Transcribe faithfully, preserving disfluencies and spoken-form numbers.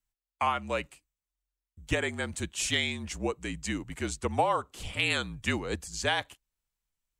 on, like, getting them to change what they do, because DeMar can do it. Zach